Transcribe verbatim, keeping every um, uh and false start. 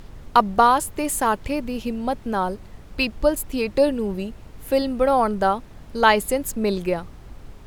ਅੱਬਾਸ ਤੇ ਸਾਠੇ ਦੀ ਹਿੰਮਤ ਨਾਲ ਪੀਪਲਜ਼ ਥੀਏਟਰ ਨੂੰ ਵੀ ਫ਼ਿਲਮ ਬਣਾਉਣ ਦਾ ਲਾਈਸੈਂਸ ਮਿਲ ਗਿਆ.